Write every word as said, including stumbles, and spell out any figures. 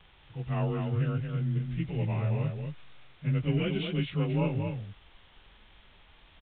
powers inherent in the people of Iowa, and at the legislature alone,